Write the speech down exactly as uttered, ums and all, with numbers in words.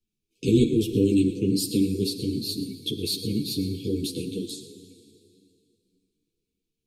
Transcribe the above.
Bennett was born in Princeton, Wisconsin, to Wisconsin homesteaders.